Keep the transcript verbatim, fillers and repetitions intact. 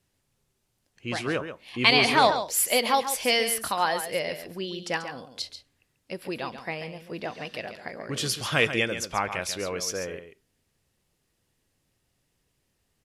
He's right. real. Evil and it helps. Real. It helps his cause if we don't, if we don't pray and if we don't make it a priority. Which is why at the end of this podcast we always say,